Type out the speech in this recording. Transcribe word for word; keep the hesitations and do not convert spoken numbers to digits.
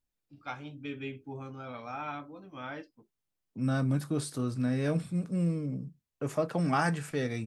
um carrinho de bebê empurrando ela lá, bom demais, pô. Não, é muito gostoso, né? É um, um- eu falo que é um ar diferente,